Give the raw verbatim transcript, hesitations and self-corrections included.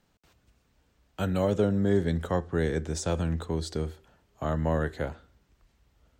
A northern move incorporated the southern coast of Armorica.